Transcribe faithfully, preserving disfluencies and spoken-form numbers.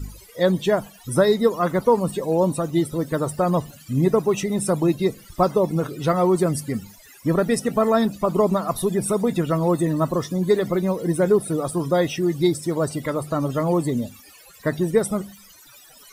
Энча заявил о готовности ООН содействовать Казахстану в недопущении событий, подобных Жаңаөзенским. Европейский парламент, подробно обсудив события в Жаңаөзене, на прошлой неделе принял резолюцию, осуждающую действия власти Казахстана в Жаңаөзене. Как известно,